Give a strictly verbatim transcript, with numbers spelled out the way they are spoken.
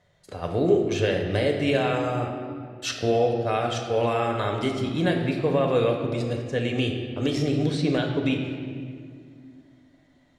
stavu, že médiá, škôlka, škola nám deti inak vychovávajú, ako by sme chceli my. A my z nich musíme akoby